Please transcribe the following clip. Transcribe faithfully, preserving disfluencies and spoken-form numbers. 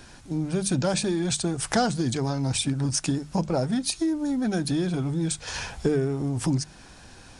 rzeczy da się jeszcze w każdej działalności ludzkiej poprawić i miejmy nadzieję, że również funkcje